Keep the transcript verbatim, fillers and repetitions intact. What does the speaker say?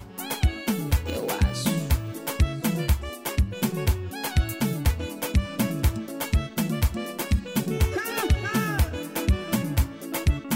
Eu acho.